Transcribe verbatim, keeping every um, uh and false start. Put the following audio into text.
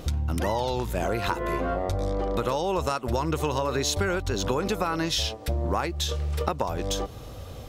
and all very happy. But all of that wonderful holiday spirit is going to vanish right about